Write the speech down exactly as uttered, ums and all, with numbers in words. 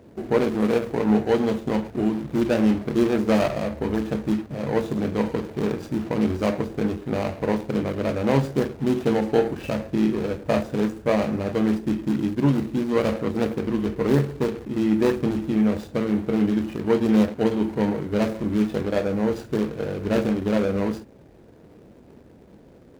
poreznu reformu, odnosno u ukidanjem prireza povećati osobne dohotke svih onih zaposlenih na prostorima grada Novske. Mi ćemo pokušati ta sredstva nadomjestiti iz drugih izvora kroz neke druge projekte i definitivno s prvim prvim iduće godine odlukom Gradskog vijeća grada Novske, građani grada Novske